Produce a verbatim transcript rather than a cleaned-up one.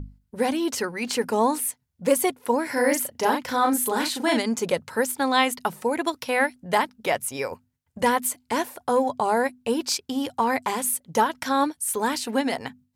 Ready to reach your goals? Visit forhers.com slash women to get personalized, affordable care that gets you. That's F-O-R-H-E-R-S dot com slash women.